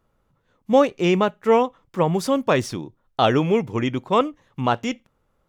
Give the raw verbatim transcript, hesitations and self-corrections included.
মই এইমাত্ৰ প্ৰমোচন পাইছোঁ আৰু মোৰ ভৰি দুখন মাটিত